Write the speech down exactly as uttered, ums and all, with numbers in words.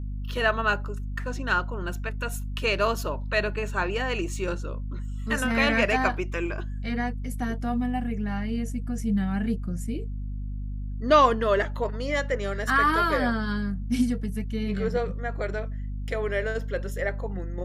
que la mamá co- cocinaba con un aspecto asqueroso, pero que sabía delicioso. O sea, Nunca era, olvidaré el ta- capítulo. era, estaba toda mal arreglada y eso y cocinaba rico, ¿sí? No, no, la comida tenía un aspecto feo. Ah, y yo pensé que ella. Incluso me acuerdo que uno de los platos era como un